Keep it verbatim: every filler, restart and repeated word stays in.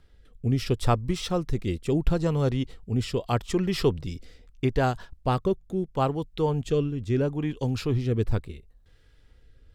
উনিশশো ছাব্বিশ সাল থেকে চৌঠা জানুয়ারী উনিশশো আটচল্লিশ অবধি, এটা পাকোক্কু পার্বত্য অঞ্চল জেলাগুলির অংশ হিসাবে থাকে।